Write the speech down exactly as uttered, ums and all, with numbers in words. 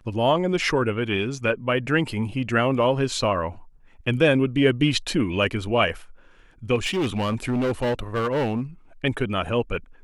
The long and the short of it is that by drinking he drowned all his sorrow, and then would be a beast too, like his wife, though she was one through no fault of her own, and could not help it.